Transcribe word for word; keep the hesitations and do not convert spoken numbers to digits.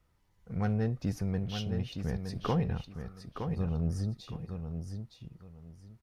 Man nennt diese Menschen nicht mehr Zigeuner, sondern Sinti, sondern Sinti, sondern Sinti.